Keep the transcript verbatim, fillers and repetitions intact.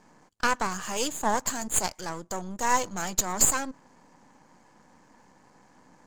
阿爸喺火炭石榴洞街買咗三